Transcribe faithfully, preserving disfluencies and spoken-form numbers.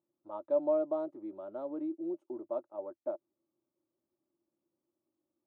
म्हाका मळबांत विमानावरीं ऊंच उडपाक आवडटा.